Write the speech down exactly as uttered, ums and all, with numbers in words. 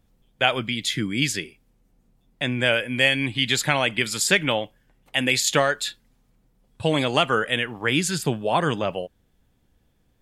that would be too easy. And, the, and then he just kind of like gives a signal, and they start pulling a lever, and it raises the water level